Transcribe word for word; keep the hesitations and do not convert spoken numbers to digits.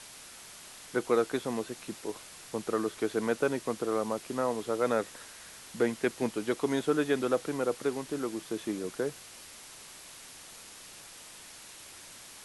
Recuerda que somos equipo. Contra los que se metan y contra la máquina vamos a ganar veinte puntos. Yo comienzo leyendo la primera pregunta y luego usted sigue, ¿ok?